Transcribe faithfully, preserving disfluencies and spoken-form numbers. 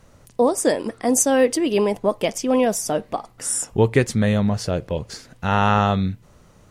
Awesome. And so to begin with, what gets you on your soapbox? What gets me on my soapbox? Um,